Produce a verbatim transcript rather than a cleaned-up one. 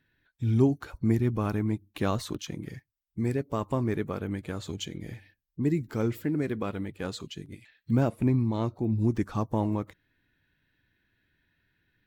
लोग मेरे बारे में क्या सोचेंगे? मेरे पापा मेरे बारे में क्या सोचेंगे? मेरी गर्लफ्रेंड मेरे बारे में क्या सोचेगी? मैं अपनी माँ को मुंह दिखा पाऊंगा